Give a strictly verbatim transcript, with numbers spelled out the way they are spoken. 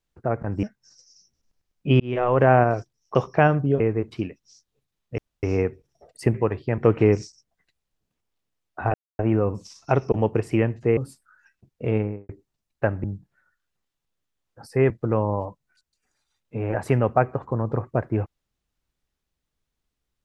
estaba Candida. Y ahora dos cambios de, de Chile. Eh, siento, por ejemplo, que ha habido harto como presidentes, eh, también, no sé, lo- eh, haciendo pactos con otros partidos